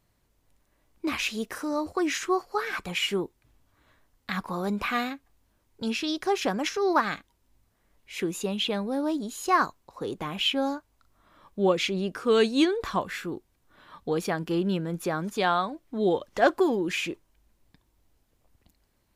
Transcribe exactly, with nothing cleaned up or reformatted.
那是一棵会说话的树。阿果问他：“你是一棵什么树啊？”树先生微微一笑，回答说：“我是一棵樱桃树，我想给你们讲讲我的故事。”